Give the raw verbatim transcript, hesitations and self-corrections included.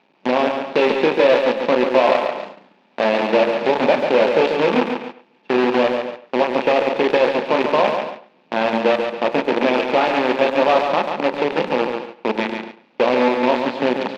nine C two thousand twenty-five. And uh, welcome back to our first movement, to uh, the Lucky Charter two thousand twenty-five. And uh, I think with the amount of training we've had in the last month, and that's everything, we'll, we'll be going on nice and smooth.